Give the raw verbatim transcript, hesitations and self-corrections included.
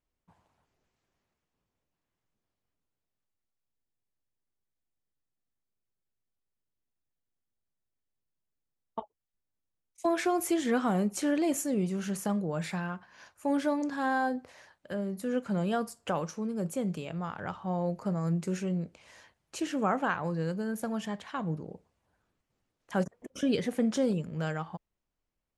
风声其实好像其实类似于就是三国杀，风声它呃就是可能要找出那个间谍嘛，然后可能就是你其实玩法我觉得跟三国杀差不多，好像就是也是分阵营的，然后。